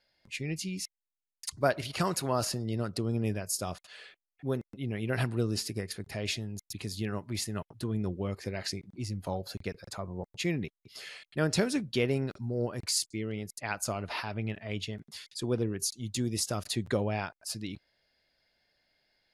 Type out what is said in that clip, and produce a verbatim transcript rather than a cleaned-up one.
opportunities. But if you come to us and you're not doing any of that stuff, when, you know, you don't have realistic expectations because you're obviously not doing the work that actually is involved to get that type of opportunity. Now, in terms of getting more experience outside of having an agent, so whether it's you do this stuff to go out so that you